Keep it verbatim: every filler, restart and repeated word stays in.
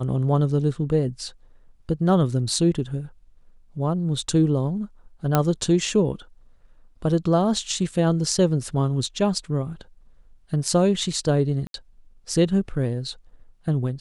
on one of the little beds, but none of them suited her. One was too long, another too short, but at last she found the seventh one was just right, and so she stayed in it, said her prayers, and went